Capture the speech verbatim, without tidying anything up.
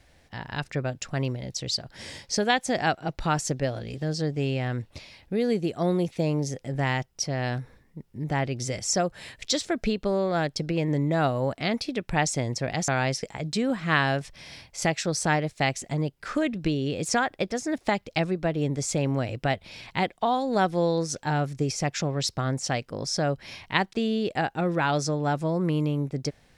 after about twenty minutes or so. So that's a, a possibility. Those are the um, really the only things that uh, that exist. So just for people uh, to be in the know, antidepressants or S R Is do have sexual side effects, and it could be, it's not, it doesn't affect everybody in the same way, but at all levels of the sexual response cycle. So at the uh, arousal level, meaning the